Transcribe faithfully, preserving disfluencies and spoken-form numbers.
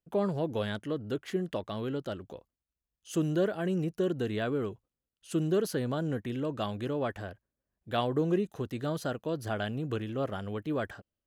काणकोण हो गोंयांतलो दक्षिण तोंकावयलो तालुको. सुंदर आनी नितळ दर्यावेळो, सुंदर सैमान नटिल्लो गांवगिरो वाठार, गांवडोंगरी खोतिगांवासारको झाडांनी भरिल्लो रानवटी वाठार